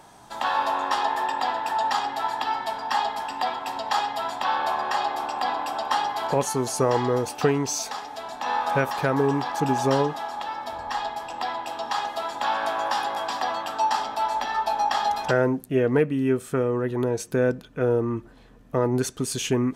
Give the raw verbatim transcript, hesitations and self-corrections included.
Also some uh, strings have come into the song. And yeah, maybe you've uh, recognized that um, on this position